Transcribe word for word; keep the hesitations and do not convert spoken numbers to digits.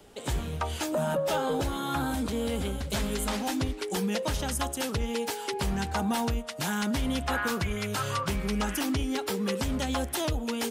Papa wanje Eza wumi umeosha zote we Kuna kama we naamini kwako we Mbingu na dunia umelinda yote we